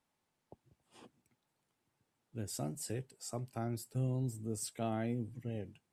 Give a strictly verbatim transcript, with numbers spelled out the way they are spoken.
The sunset sometimes turns the sky red.